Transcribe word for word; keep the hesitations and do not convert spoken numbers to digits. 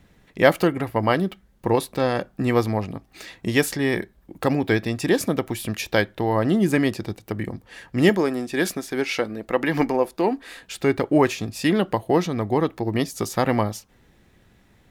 И автор графоманит просто невозможно. И если кому-то это интересно, допустим, читать, то они не заметят этот объем. Мне было неинтересно совершенно. И проблема была в том, что это очень сильно похоже на «Город полумесяца» Сары Маас.